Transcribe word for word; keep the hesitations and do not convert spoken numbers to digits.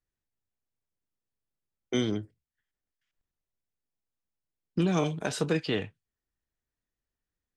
Hum. Não, é sobre quê?